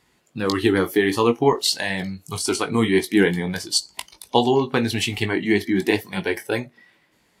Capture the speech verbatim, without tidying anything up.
Now over here we have various other ports. Um, notice there's like no U S B or anything on this. It's, although when this machine came out, U S B was definitely a big thing.